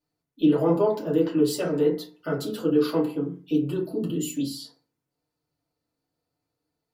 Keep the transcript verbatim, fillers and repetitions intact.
Il remporte avec le Servette un titre de champion et deux Coupes de Suisse.